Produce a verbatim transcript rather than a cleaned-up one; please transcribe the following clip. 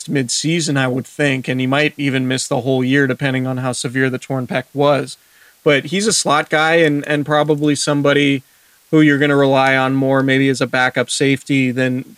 mid-season, I would think, and he might even miss the whole year depending on how severe the torn pec was. But he's a slot guy and, and probably somebody who you're going to rely on more maybe as a backup safety than